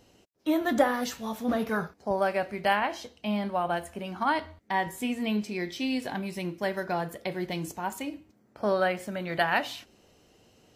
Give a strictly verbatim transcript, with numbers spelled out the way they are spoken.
in the Dash waffle maker. Plug up your Dash, and while that's getting hot, add seasoning to your cheese. I'm using Flavor God's Everything Spicy. Place them in your Dash.